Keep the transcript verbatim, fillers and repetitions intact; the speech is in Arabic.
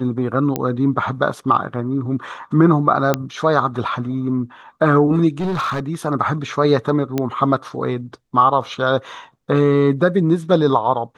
اللي بيغنوا قديم بحب اسمع اغانيهم. منهم انا شويه عبد الحليم. آه ومن الجيل الحديث انا بحب شويه تامر ومحمد فؤاد، ما اعرفش يعني. آه ده بالنسبه للعرب.